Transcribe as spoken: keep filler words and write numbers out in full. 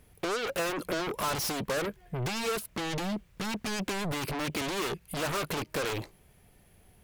A N O R C पर D F P D P P T देखने के लिए यहाँ क्लिक करें।